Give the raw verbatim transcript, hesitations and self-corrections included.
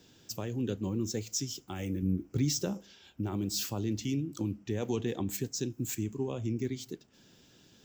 zweihundertneunundsechzig einen Priester namens Valentin und der wurde am vierzehnten Februar hingerichtet.